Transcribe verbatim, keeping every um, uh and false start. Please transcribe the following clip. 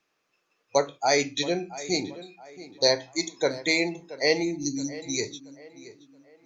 but I didn't think that it contained any living creature.